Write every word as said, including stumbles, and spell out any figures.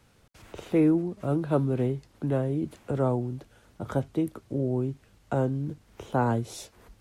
Lliw yng Nghymru gwneud rownd ychydig wy yn llaes.